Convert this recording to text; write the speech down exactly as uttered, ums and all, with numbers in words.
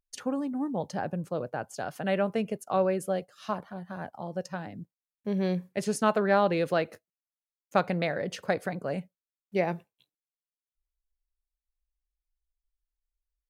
it's totally normal to ebb and flow with that stuff. And I don't think it's always like hot, hot, hot all the time. Mm-hmm. It's just not the reality of like fucking marriage, quite frankly. Yeah.